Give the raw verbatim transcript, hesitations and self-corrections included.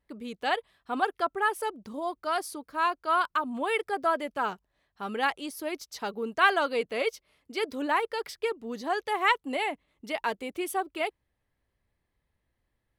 भीतर हमर कपड़ा सब धो क’ सुखा क’ आ मोड़ि क’ द’ देताह। हमरा ई सोचि छगुन्ता लगैत अछि जे धुलाई कक्ष के बूझल त होयत ने जे अतिथि सभ के